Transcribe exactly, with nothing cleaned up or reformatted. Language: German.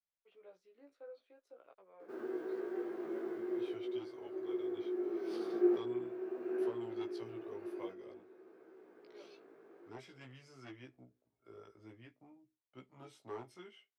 Ich in Brasilien zwanzig vierzehn, aber... Ich verstehe es auch leider nicht. Dann fangen wir mit der zweihundert Euro Frage an. Ja. Welche Devise servierten, äh, servierten Bündnis neunzig